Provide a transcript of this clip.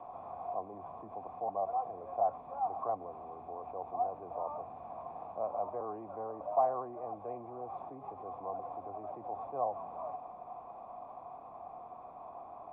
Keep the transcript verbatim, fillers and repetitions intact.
unleash people to form up and attack the Kremlin, where Boris Yeltsin has his office. Uh, a very, very fiery and dangerous speech at this moment, because these people still